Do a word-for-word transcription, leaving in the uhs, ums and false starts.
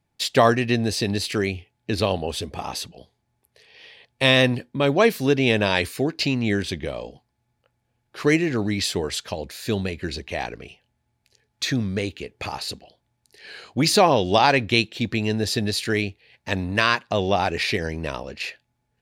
started in this industry is almost impossible. And my wife Lydia and I, fourteen years ago, created a resource called Filmmakers Academy to make it possible. We saw a lot of gatekeeping in this industry and not a lot of sharing knowledge.